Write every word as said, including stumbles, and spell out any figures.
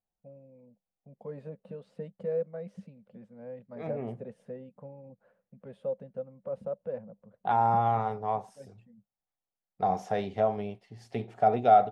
com, com coisa que eu sei que é mais simples, né? Mas já me Uhum. estressei com o pessoal tentando me passar a perna, porque sempre Ah, faz tudo nossa. certinho. Nossa, aí realmente você tem que ficar ligado.